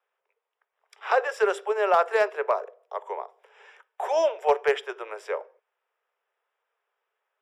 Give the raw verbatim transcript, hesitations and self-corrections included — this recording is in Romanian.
Haideți să răspundem la a treia întrebare acum. Cum vorbește Dumnezeu?